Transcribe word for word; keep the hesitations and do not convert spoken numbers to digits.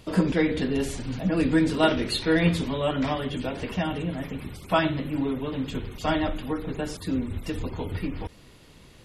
Compared to this, and I know he brings a lot of experience and a lot of knowledge about the county, and I think it's fine that you were willing to sign up to work with us, two difficult people.